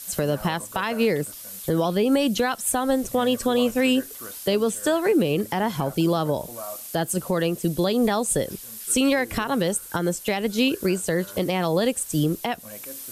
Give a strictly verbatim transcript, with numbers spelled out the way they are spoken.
for the past five years, and while they may drop some in twenty twenty-three, they will still remain at a healthy level. That's according to Blaine Nelson, senior economist on the Strategy, Research, and Analytics team at